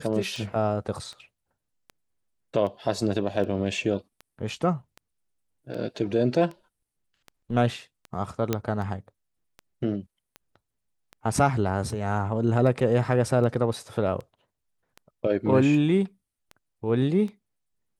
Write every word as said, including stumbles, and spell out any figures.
ماشي. افتش هتخسر. طب حاسس انها تبقى حلوة، ماشي يلا. قشطة. أه تبدأ انت. ماشي، هختار لك انا حاجة. مم. هسهلة هس... يعني هقولها لك ايه، حاجة سهلة كده بسيطة في الأول. طيب قول ماشي. لي قول لي